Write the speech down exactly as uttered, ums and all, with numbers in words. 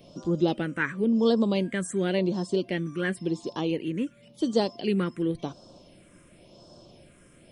dua puluh delapan tahun mulai memainkan suara yang dihasilkan gelas berisi air ini sejak lima puluh tahun.